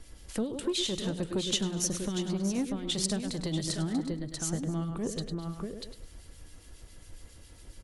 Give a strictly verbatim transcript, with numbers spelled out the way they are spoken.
"Thought we should have a good chance of finding you just after dinner time," said Margaret.